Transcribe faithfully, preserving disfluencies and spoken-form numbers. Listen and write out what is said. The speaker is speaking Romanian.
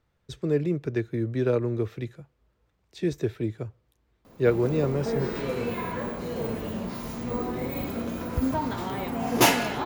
Se spune limpede că iubirea alungă frica. Ce este frica? E agonia mea să nu...